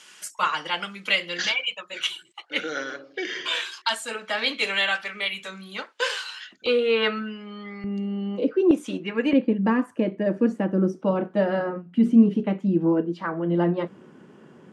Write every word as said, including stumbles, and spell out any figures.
squadra, non mi prendo il merito perché assolutamente non era per merito mio. E, um, e quindi sì, devo dire che il basket forse è stato lo sport uh, più significativo, diciamo, nella mia